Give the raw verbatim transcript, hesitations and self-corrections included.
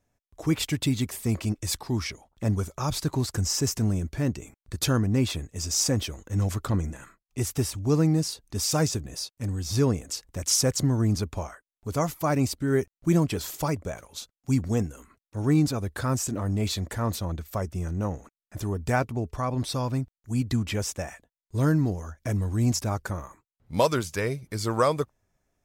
Quick strategic thinking is crucial, and with obstacles consistently impending, determination is essential in overcoming them. It's this willingness, decisiveness, and resilience that sets Marines apart. With our fighting spirit, we don't just fight battles, we win them. Marines are the constant our nation counts on to fight the unknown, and through adaptable problem solving, we do just that. Learn more at marines dot com. Mother's Day is around the